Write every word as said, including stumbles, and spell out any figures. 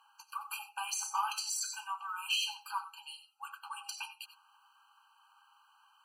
Brooklyn-based artists collaboration company Wigpoint Incorporated